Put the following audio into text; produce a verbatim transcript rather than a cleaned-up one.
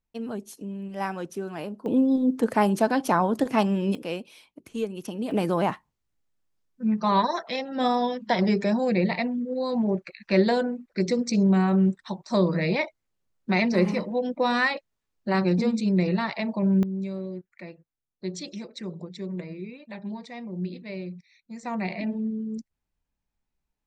Em ở ch- làm ở trường là em cũng thực hành cho các cháu thực hành những cái thiền cái chánh niệm này rồi à? Ừ, có em ờ, tại vì cái hồi đấy là em mua một cái, cái lơn cái chương trình mà học thở đấy ấy, mà em giới thiệu À, hôm qua ấy, là cái ừ, chương trình đấy là em còn nhờ cái cái chị hiệu trưởng của trường đấy đặt mua cho em ở Mỹ về, nhưng sau này ừ, em